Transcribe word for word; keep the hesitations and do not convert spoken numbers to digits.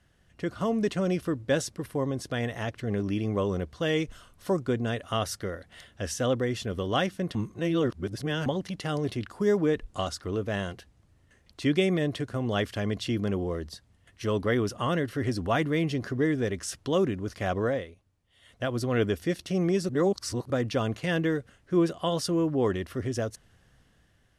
took home the Tony for Best Performance by an Actor in a Leading Role in a Play for Goodnight Oscar, a celebration of the life and with this multi-talented queer wit Oscar Levant. Two gay men took home Lifetime Achievement Awards. Joel Grey was honored for his wide-ranging career that exploded with Cabaret. That was one of the fifteen musicals by John Kander, who was also awarded for his outstanding